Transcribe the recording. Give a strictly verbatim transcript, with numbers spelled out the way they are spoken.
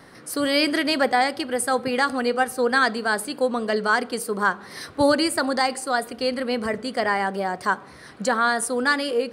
सुरेंद्र ने बताया कि प्रसव पीड़ा होने पर सोना आदिवासी को मंगलवार की सुबह पोहरी सामुदायिक स्वास्थ्य केंद्र में भर्ती कराया गया था, जहां सोना ने एक